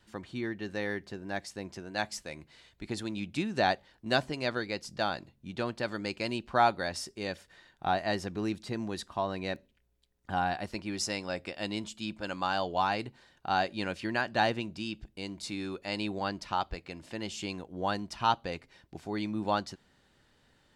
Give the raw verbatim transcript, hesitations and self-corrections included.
from here to there to the next thing to the next thing. Because when you do that, nothing ever gets done. You don't ever make any progress if, uh, as I believe Tim was calling it, uh, I think he was saying like an inch deep and a mile wide. Uh, you know, if you're not diving deep into any one topic and finishing one topic before you move on to